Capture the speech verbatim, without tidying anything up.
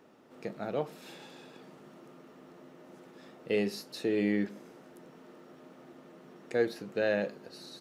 get that off, is to go to their